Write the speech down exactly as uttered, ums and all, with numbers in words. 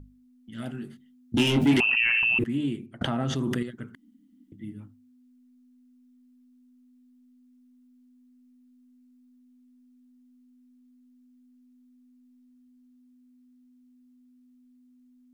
यार डीएपी भी अठारह सौ रुपए का कट्टा का।